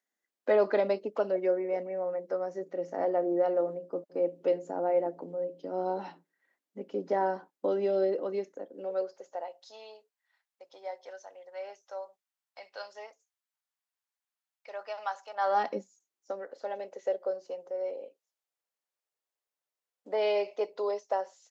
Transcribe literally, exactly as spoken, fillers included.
Pero créeme que cuando yo vivía en mi momento más estresada de la vida, lo único que pensaba era como de que, ah, de que ya odio, odio estar, no me gusta estar aquí, de que ya quiero salir de esto. Entonces, creo que más que nada es sobre- solamente ser consciente de, de que tú estás